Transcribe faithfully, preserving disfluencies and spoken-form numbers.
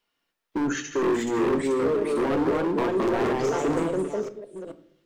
to show you one one one